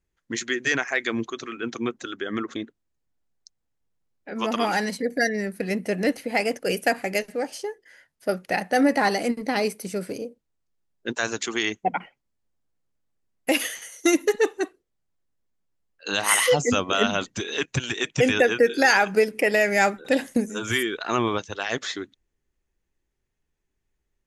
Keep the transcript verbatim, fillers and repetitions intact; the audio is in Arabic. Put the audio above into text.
مش بايدينا حاجه من كتر الانترنت اللي بيعملوا فينا ما الفتره هو اللي انا شايفة ان في الانترنت في حاجات كويسة وحاجات وحشة، فبتعتمد على انت عايز تشوف ايه. انت عايزه تشوفي ايه؟ صراحة. على حسب. انت هت... انت اللي انت انت اللي بتتلاعب بالكلام يا عبد العزيز. لذيذ. انا ما بتلاعبش.